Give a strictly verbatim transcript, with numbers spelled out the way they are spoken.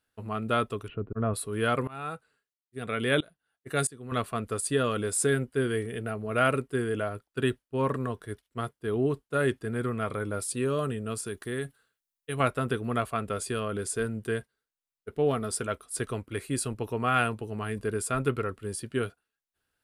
los mandatos que yo tenía, subí arma, y en realidad es casi como una fantasía adolescente de enamorarte de la actriz porno que más te gusta y tener una relación y no sé qué. Es bastante como una fantasía adolescente. Después, bueno, se, la, se complejiza un poco más, es un poco más interesante, pero al principio